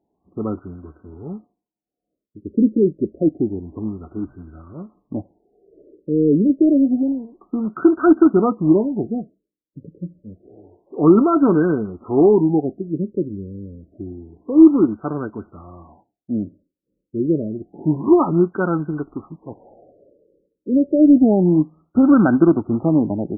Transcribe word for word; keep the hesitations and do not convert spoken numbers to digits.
개발 중인 것으로 이렇게 프리페이스 타이틀들은 정리가 되어 있습니다. 네. 어, 이렇게로 보면 좀 큰 타이틀 개발 중이라는 거고. 네. 얼마 전에 저 루머가 뜨긴 했거든요. 그, 세이블 살아날 것이다. 응. 얘기가 나오는데, 그거 아닐까라는 생각도 했어. 이게 세이블 대한 탭을 만들어도 괜찮을 만하죠.